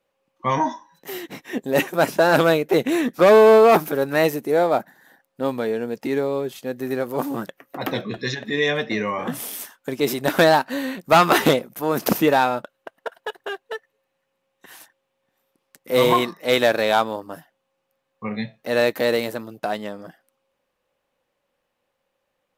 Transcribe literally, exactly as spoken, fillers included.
¿Cómo? La vez pasada me dijiste, go, go, go, pero nadie se tiraba. No, ma, yo no me tiro si no te tiro vos. Hasta que usted se tire ya me tiro, ¿va? Porque si no me da, vamos, pum, te tiraba. Ey, ey, la regamos, man. ¿Por qué? Era de caer en esa montaña, man.